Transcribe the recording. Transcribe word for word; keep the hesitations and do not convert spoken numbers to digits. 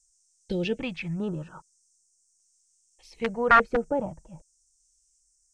Тоже причин не вижу. С фигурой все в порядке.